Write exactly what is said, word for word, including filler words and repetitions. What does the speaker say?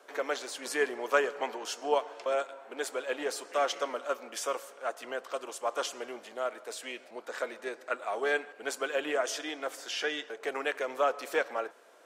كمجلس وزاري مضيق منذ أسبوع، وبالنسبة لآلية ستة عشر تم الأذن بصرف اعتماد قدره سبعة عشر مليون دينار لتسوية متخلدات الأعوان. بالنسبة لآلية عشرين نفس الشيء، كان هناك إمضاء اتفاق مع